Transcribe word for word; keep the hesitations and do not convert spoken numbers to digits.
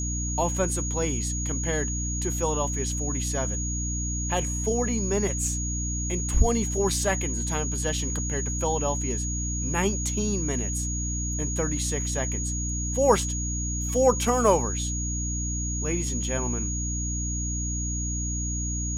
offensive plays compared to Philadelphia's forty-seven. Had forty minutes and twenty-four seconds of time of possession compared to Philadelphia's nineteen minutes and thirty-six seconds. Forced four turnovers. Ladies and gentlemen,